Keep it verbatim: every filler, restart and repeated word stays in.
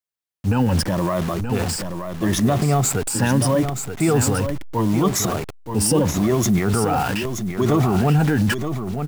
No one's got a ride like no this. Got a ride like There's this. Nothing else that sounds like, else that feels like, like, or looks like the set of wheels in your garage. With over one hundred with over one